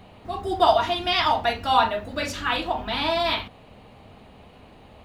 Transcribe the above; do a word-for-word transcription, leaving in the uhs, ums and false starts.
ว่ากูบอกว่าให้แม่ออกไปก่อนเดี๋ยวกูไปใช้ของแม่